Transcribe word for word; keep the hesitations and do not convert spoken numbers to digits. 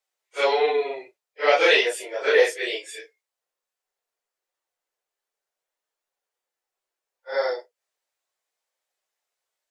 Então, eu adorei, assim, adorei a experiência. Ah.